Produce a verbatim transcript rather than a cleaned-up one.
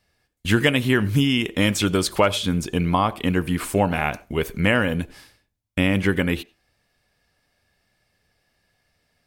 You're going to hear me answer those questions in mock interview format with Marin, and you're going to